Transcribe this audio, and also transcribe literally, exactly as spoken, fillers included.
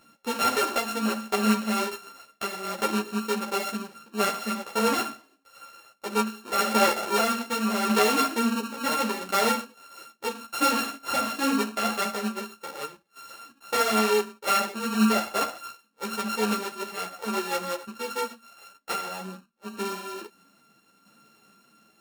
So now the button only has uh, the A C C button left in the corner. It is like a launching window, so you can have a window. It's actually the start button this time. So uh, using that box, it's something that you have already on your computer. Um, the